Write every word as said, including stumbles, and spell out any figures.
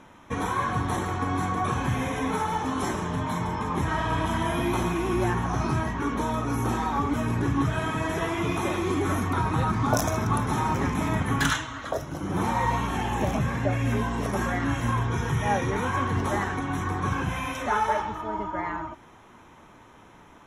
Stop right before the ground.